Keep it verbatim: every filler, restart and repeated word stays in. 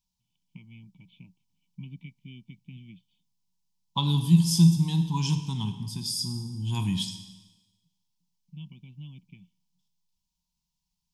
Para mim é um bocado chato. Mas o que é que, o que, é que tens visto? Olha, eu vi recentemente o Agente da Noite, não sei se já viste. Não, por acaso não, é de quê?